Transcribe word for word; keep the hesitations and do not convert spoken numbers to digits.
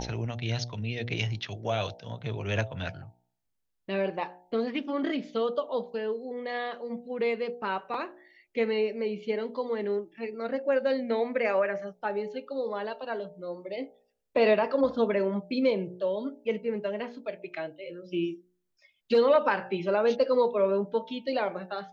alguno que hayas comido y que hayas dicho, wow, tengo que volver a comerlo? La verdad, no sé si fue un risotto o fue una, un puré de papa que me, me hicieron como en un, re- no recuerdo el nombre ahora, o sea, también soy como mala para los nombres, pero era como sobre un pimentón y el pimentón era súper picante, eso sí. Yo no lo partí, solamente como probé un poquito y la verdad estaba